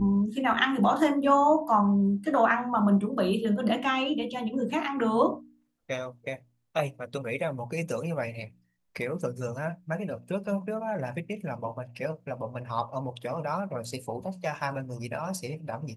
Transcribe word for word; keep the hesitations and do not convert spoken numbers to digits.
khi nào ăn thì bỏ thêm vô, còn cái đồ ăn mà mình chuẩn bị đừng có để cay để cho những người khác ăn được. Ok ok. Ê, mà tôi nghĩ ra một cái ý tưởng như vậy nè, kiểu thường thường á mấy cái đợt trước á, trước á là picnic là bọn mình kiểu là bọn mình họp ở một chỗ ở đó rồi sẽ phụ trách cho hai ba người gì đó sẽ đảm nhiệm